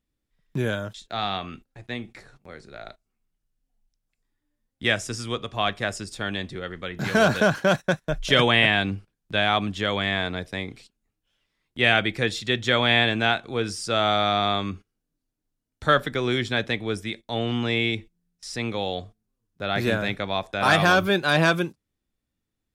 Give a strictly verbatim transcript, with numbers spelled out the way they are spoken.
Yeah. Um, I think, where is it at? Yes, this is what the podcast has turned into. Everybody deal with it. Joanne, the album Joanne, I think. Yeah, because she did Joanne, and that was um, Perfect Illusion, I think, was the only single that I can yeah. think of off that I album. haven't, I haven't